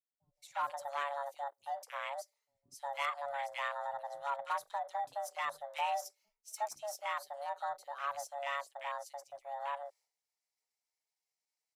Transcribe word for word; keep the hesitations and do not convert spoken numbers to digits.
Strong as a line on the field eight times, so that number is down a little bit as well. The Bucs played thirteen snaps with base, sixteen snaps with nickel to obviously match the down sixty-three eleven.